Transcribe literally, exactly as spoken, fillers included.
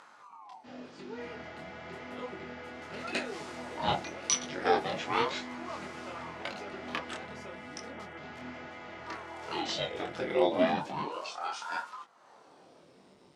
Take it all the way.